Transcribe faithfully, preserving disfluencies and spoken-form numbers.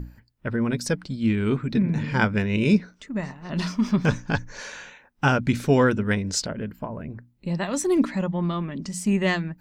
Everyone except you, who didn't mm. have any. Too bad. uh, before the rain started falling. Yeah, that was an incredible moment to see them